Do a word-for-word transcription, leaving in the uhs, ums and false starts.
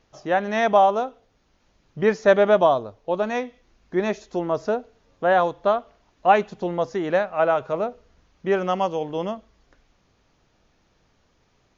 Yani neye bağlı? Bir sebebe bağlı. O da ne? Güneş tutulması veyahut da ay tutulması ile alakalı bir namaz olduğunu